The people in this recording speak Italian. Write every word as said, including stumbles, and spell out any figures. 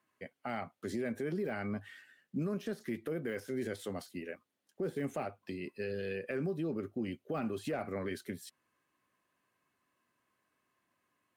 a presidente dell'Iran, non c'è scritto che deve essere di sesso maschile. Questo infatti eh, è il motivo per cui quando si aprono le iscrizioni